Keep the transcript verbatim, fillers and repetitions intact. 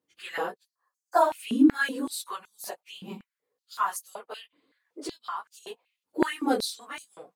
مشکلات کافی مایوس کن ہو سکتی ہیں، خاص طور پر جب آپ کے کوئی منصوبے ہوں